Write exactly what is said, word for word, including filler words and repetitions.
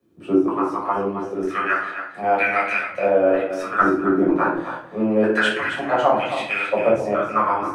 Przez wysłuchanie stresowania Renaty Sobieskiej. Też przepraszam, obecnie nowa